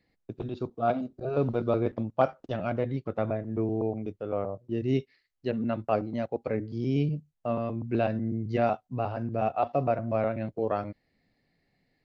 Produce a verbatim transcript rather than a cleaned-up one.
Itu disuplai ke berbagai tempat yang ada di Kota Bandung gitu loh. Jadi jam enam paginya aku pergi, eee, belanja bahan ba apa, barang-barang yang kurang